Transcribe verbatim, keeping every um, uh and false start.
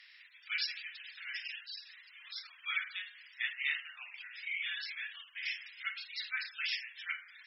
He persecuted the Christians, he was converted, and then after a few years he went on a missionary trip. His first missionary trip